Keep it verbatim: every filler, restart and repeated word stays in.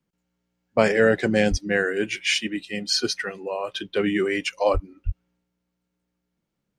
By Erica Mann's marriage, she became sister-in-law to W. H. Auden.